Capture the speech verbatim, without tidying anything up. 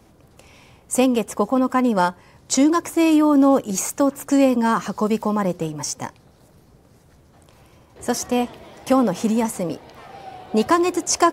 先月ここのかには中学生用の椅子と机が運び込まれていました。そして今日の昼休み、にかげつ近く